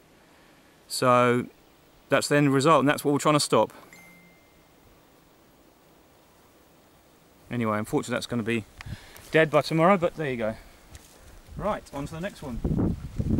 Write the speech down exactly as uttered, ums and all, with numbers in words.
So that's the end result, and that's what we're trying to stop. Anyway, unfortunately that's going to be dead by tomorrow, but there you go. Right, on to the next one.